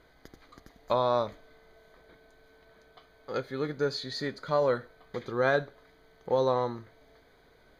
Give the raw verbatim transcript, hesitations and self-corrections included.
Uh, if you look at this, you see its color with the red. Well, um,